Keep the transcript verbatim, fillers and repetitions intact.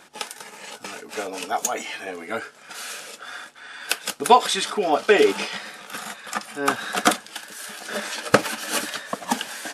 It will go along that way. There we go. The box is quite big. Uh,